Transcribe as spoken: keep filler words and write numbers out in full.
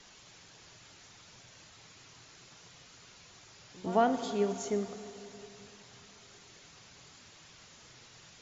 Ван Хельсинг.